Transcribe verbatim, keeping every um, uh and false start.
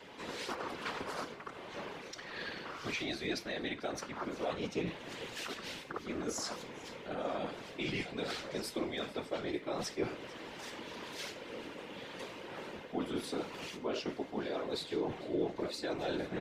Очень известный американский производитель, один из э, элитных инструментов американских, пользуется большой популярностью у профессиональных